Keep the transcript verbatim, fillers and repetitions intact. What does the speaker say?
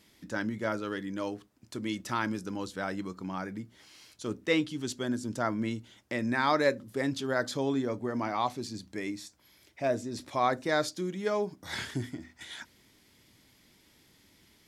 Time, you guys already know, to me, time is the most valuable commodity. So thank you for spending some time with me. And now that VentureX Holyoke, where my office is based, has this podcast studio,